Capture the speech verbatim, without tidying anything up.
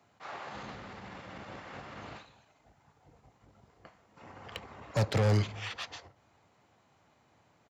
патрон